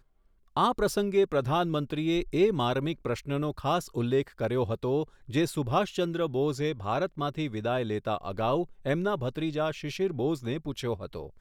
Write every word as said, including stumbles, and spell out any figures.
આ પ્રસંગે પ્રધાનમંત્રીએ એ માર્મિક પ્રશ્નનો ખાસ ઉલ્લેખ કર્યો હતો જે સુભાષચંદ્ર બોઝે ભારતમાંથી વિદાય લેતા અગાઉ એમના ભત્રીજા શિશિર બોઝને પૂછ્યો હતો.